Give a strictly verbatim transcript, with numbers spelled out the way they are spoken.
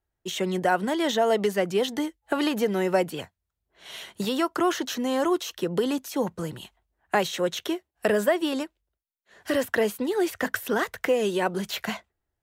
еще недавно лежала без одежды в ледяной воде. Ее крошечные ручки были теплыми, а щечки розовели. Раскраснелась, как сладкое яблочко.